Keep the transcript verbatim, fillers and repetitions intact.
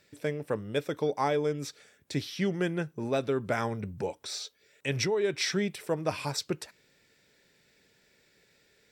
Thing from mythical islands to human leather-bound books. Enjoy a treat from the hospitality.